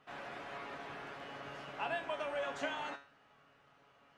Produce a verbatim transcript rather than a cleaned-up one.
And in with a real chance.